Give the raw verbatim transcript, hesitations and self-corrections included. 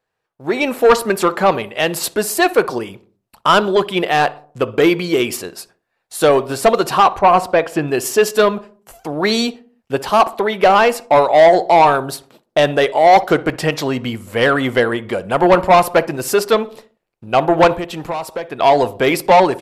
Reinforcements are coming, and specifically, I'm looking at the baby aces. So the, some of the top prospects in this system, three, the top three guys are all arms, and they all could potentially be very, very good. Number one prospect in the system, number one pitching prospect in all of baseball. If